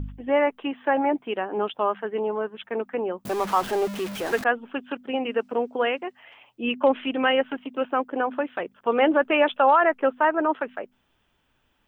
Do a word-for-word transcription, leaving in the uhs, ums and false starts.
dizer é que isso é mentira. Não estou a fazer nenhuma busca no canil. É uma falsa notícia. Por acaso fui surpreendida por um colega e confirmei essa situação que não foi feito. Pelo menos até esta hora que eu saiba não foi feito.